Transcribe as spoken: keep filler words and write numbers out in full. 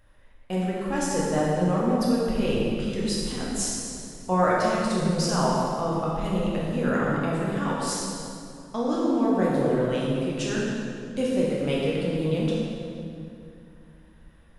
and requested that the Normans would pay Peter's pence, or a tax to himself of a penny a year on every house, a little more regularly in future, if they could make it convenient.